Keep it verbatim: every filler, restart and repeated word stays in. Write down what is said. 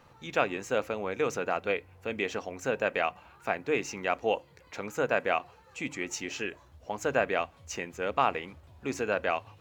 依照颜色分为六色大队，分别是红色代表反对新压迫，橙色代表拒绝歧视，黄色代表谴责霸凌，绿色代表